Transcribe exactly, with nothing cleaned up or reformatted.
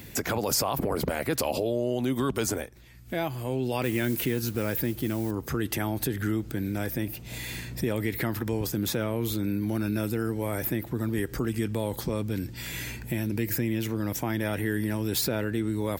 It's a couple of sophomores back. It's a whole new group, isn't it? Yeah, a whole lot of young kids, but I think, you know, we're a pretty talented group, and I think they all get comfortable with themselves and one another. Well, I think we're going to be a pretty good ball club, and and the big thing is we're going to find out here, you know, this Saturday we go